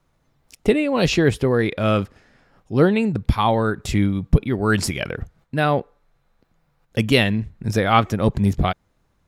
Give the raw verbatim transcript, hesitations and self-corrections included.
Today I want to share a story of learning the power to put your words together. Now, again, as I often open these podcasts,